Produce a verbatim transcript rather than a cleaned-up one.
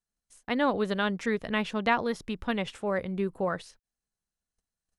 I know it was an untruth, and I shall doubtless be punished for it in due course.